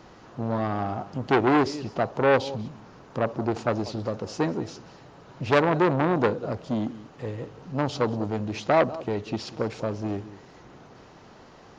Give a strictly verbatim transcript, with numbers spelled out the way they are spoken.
uma interesse de estar próximo para poder fazer esses data centers, gera uma demanda aqui, é, não só do governo do Estado, porque a I T I S pode fazer